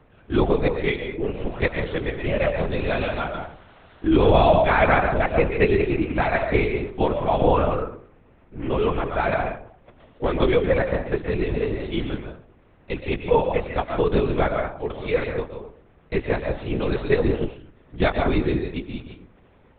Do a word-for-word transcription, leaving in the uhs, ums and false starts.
luego de que un sujeto se metiera donde le da la gana, lo ahogara, la gente le gritara que, por favor, no lo matara. Cuando vio que la gente se le ve encima, el tipo escapó del lugar. Por cierto, ese asesino de Zeus ya fue identificado.